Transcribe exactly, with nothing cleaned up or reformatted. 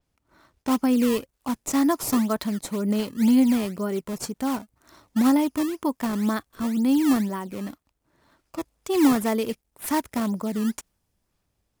तपाईँले अचानक सङ्गठन छोड्ने निर्णय गरेपछि त मलाई पनि पो काममा आउनै मन लागेन। कति मजाले एकसाथ काम गरिन्थ्यो।